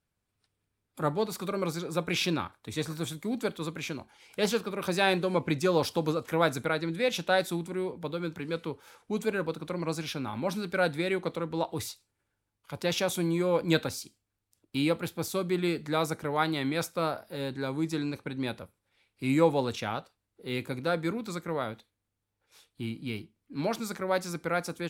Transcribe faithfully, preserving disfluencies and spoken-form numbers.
Работа, с которыми запрещена. То есть, если это все-таки утварь, то запрещено. Если человек, который хозяин дома приделал, чтобы открывать, запирать им дверь, считается утварью, подобен предмету утвари, работа которым разрешена. Можно запирать дверью, у которой была ось. Хотя сейчас у нее нет оси. И ее приспособили для закрывания места для выделенных предметов. Ее волочат, и когда берут и закрывают и ей. Можно закрывать и запирать соответственно